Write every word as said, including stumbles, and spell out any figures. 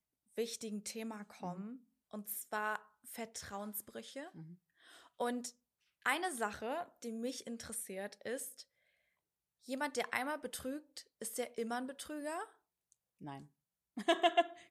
wichtigen Thema kommen, mhm. und zwar Vertrauensbrüche. Mhm. Und eine Sache, die mich interessiert, ist, jemand, der einmal betrügt, ist der immer ein Betrüger? Nein.